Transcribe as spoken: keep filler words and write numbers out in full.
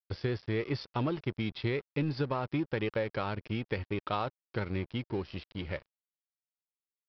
عرصے سے اس عمل کے پیچھے انضباطی طریقہ کار کی تحقیقات کرنے کی کوشش کی ہے۔